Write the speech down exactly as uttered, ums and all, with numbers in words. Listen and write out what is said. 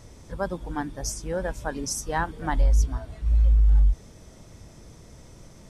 Reserva documentació de Felicià Maresme.